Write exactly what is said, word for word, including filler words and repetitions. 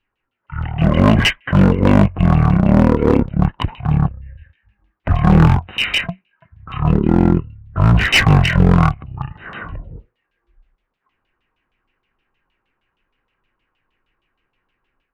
Il restera d'ailleurs avec les Blitz durant deux saisons et demie.